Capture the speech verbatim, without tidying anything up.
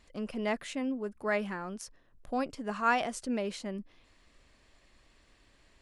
in connection with greyhounds point to the high estimation